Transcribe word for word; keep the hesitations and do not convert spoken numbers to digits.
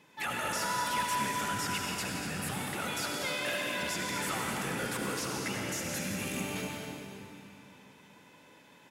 Colors, jetzt mit dreißig Prozent mehr Farbglanz. Erleben Sie die Farben der Natur so glänzend wie nie.